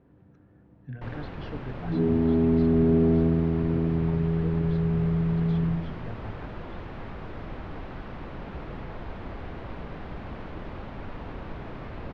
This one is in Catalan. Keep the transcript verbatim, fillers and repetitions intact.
En el cas que sobrepassi les